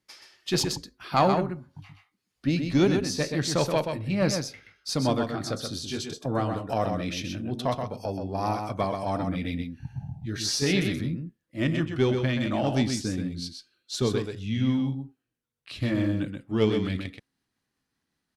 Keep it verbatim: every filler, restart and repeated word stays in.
just, just how, how to be, be good and set yourself up. And he has some other concepts is just around automation. And we'll talk about a lot about automating your saving and your bill paying and all these things so that you can really make it.